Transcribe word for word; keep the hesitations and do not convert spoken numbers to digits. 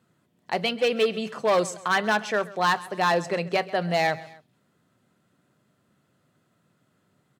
I think they may be close. I'm not sure if Blatt's the guy who's going to get them there.